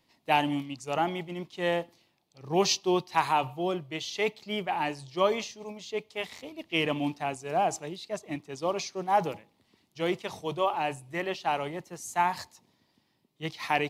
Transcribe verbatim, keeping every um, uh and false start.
در میون میگذارن میبینیم که رشد و تحول به شکلی و از جایی شروع میشه که خیلی غیر منتظره است و هیچ کس انتظارش رو نداره. جایی که خدا از دل شرایط سخت یک حرکت